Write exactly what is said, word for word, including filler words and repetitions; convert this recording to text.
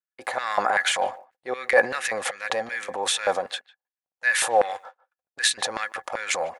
Be calm, Axel. You will get nothing from that immovable servant. Therefore, listen to my proposal.